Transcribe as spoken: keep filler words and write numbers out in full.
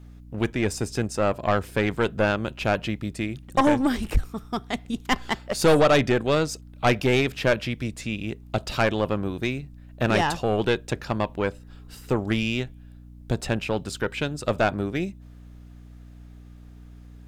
with the assistance of our favorite them, ChatGPT. Okay? Oh my God, yes. So what I did was I gave ChatGPT a title of a movie, and yeah. I told it to come up with three potential descriptions of that movie.